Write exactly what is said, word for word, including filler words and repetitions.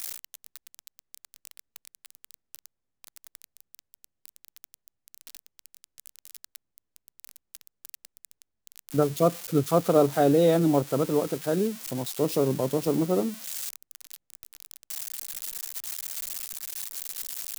ده الفت الفترة الحالية يعني مرتبات الوقت الحالي خمستاشر أربعتاشر مثلًا؟